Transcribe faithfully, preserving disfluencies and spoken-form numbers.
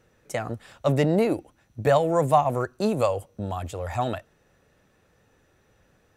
down of the new Bell Revolver Evo modular helmet.